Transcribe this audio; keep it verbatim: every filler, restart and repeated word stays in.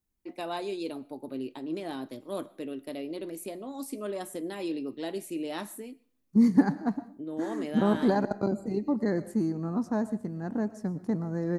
el caballo y era un poco peligroso. A mí me daba terror, pero el carabinero me decía, no, si no le hacen nada. Yo le digo, claro, y si le hace, no, me No, da... claro, sí, porque si uno no sabe si tiene una reacción que no debe